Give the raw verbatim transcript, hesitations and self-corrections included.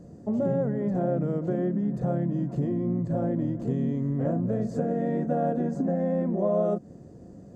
Mary had a baby, tiny king, tiny king, and they say that his name was